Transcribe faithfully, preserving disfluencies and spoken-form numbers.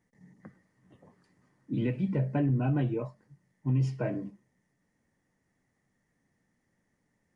Il habite à Palma, Majorque, en Espagne.